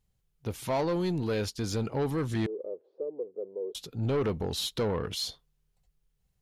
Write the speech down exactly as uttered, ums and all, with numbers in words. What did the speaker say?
The following list is an overview of some of the most notable stores.